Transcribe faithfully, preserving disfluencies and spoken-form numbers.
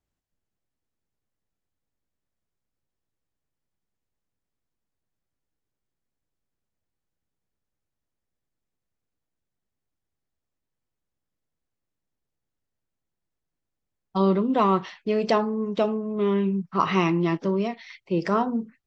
Ừ đúng rồi, như trong trong ờ, họ hàng nhà tôi á thì có